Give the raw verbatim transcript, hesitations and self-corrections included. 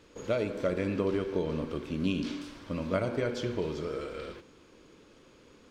だいいっかい伝道旅行の時にこのガラテヤ地方をず